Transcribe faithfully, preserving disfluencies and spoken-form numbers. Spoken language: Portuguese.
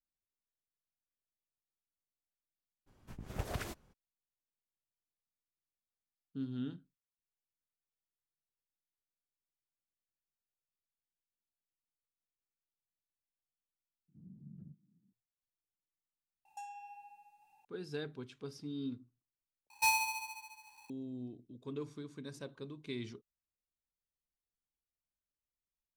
Uhum. Pois é, pô, tipo assim, o, o- quando eu fui, eu fui nessa época do queijo.